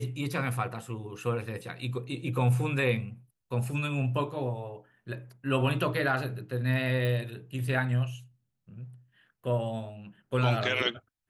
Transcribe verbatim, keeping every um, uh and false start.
y echan en falta su, su adolescencia y, co- y- y confunden, confunden un poco la- lo bonito que era tener quince años, ¿m? con, con la ¿Con qué, re- realidad.